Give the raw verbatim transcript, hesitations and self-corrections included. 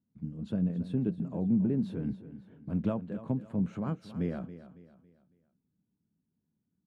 und seine entzündeten Augen blinzeln. Man glaubt, er kommt vom Schwarzmeer.